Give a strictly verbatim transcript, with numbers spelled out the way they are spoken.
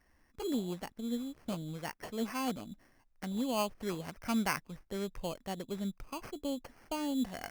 believe that the little thing was actually hiding, and you all three have come back with the report that it was impossible to find her.